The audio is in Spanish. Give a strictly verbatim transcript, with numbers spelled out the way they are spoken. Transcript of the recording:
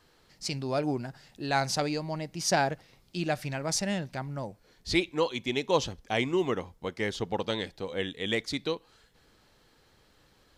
sin duda alguna, la han sabido monetizar y la final va a ser en el Camp Nou. Sí, no, y tiene cosas, hay números pues, que soportan esto. El, el éxito